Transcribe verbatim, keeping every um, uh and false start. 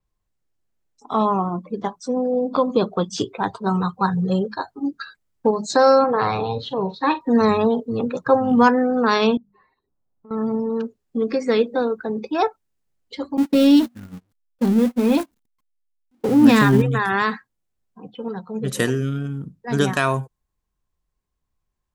Ờ, thì đặc trưng công việc của chị là thường là quản lý các hồ sơ này, sổ sách này, những cái Ừ. công văn này, ừm, những cái giấy tờ cần thiết cho công ty, Ừ. kiểu như thế. Cũng Nói nhàn đấy chung như mà. Nói chung là công việc như thế, là lương nhàn. cao không?